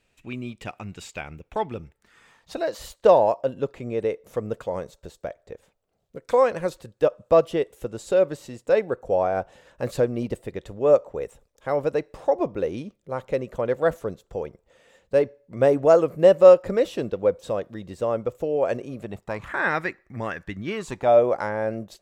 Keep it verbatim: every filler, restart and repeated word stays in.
we need to understand the problem. So let's start at looking at it from the client's perspective. The client has to d- budget for the services they require and so need a figure to work with. However, they probably lack any kind of reference point. They may well have never commissioned a website redesign before, and even if they have, it might have been years ago and